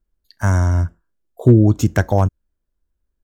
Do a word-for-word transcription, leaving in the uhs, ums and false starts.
อ่าครูจิตรกร